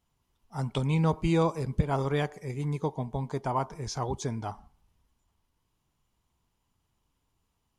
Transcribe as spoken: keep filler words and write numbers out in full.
Antonino Pio enperadoreak eginiko konponketa bat ezagutzen da.